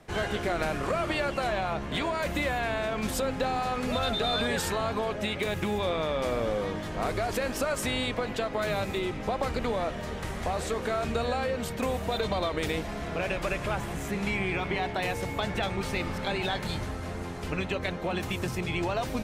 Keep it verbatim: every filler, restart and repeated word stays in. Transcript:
Kaki kanan Ravi Ataya, U I T M sedang mendalui Selangor tiga dua. Agak sensasi pencapaian di babak kedua pasukan The Lions Troop pada malam ini. Berada pada kelas tersendiri Ravi Ataya sepanjang musim, sekali lagi menunjukkan kualiti tersendiri walaupun